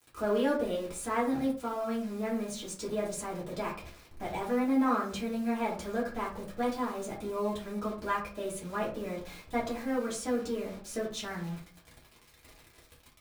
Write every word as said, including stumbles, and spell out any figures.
Chloe obeyed, silently following her young mistress to the other side of the deck, but ever and anon turning her head to look back with wet eyes at the old wrinkled black face and white beard that to her were so dear, so charming.